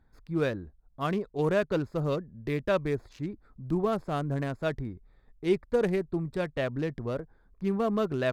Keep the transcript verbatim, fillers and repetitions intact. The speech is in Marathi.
एसक्यूएल आणि ओरॅकलसह डेटाबेसशी दुवा सांधण्यासाठी एकतर हे तुमच्या टॅब्लेटवर किंवा मग लॅपटॉपवर